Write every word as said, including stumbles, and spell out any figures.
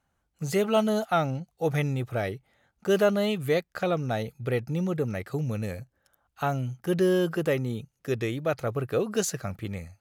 जेब्लानो आं अभेननिफ्राय गोदानै बेक खालामनाय ब्रेडनि मोदोमनायखौ मोनो, आं गोदो-गोदायनि गोदै बाथ्राफोरखौ गोसोखांफिनो।